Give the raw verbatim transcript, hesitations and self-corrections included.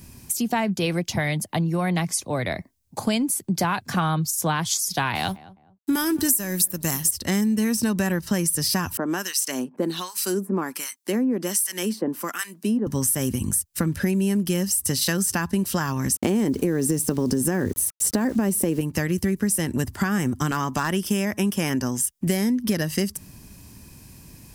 sixty-five day returns on your next order. Quince.com slash style. Mom deserves the best, and there's no better place to shop for Mother's Day than Whole Foods Market. They're your destination for unbeatable savings. From premium gifts to show-stopping flowers and irresistible desserts. Start by saving thirty-three percent with Prime on all body care and candles. Then get a fifty